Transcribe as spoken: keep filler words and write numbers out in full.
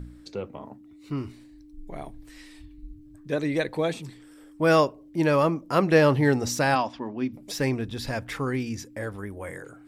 Up on. Hmm. Wow. Dudley, you got a question? Well, you know, I'm I'm down here in the South where we seem to just have trees everywhere.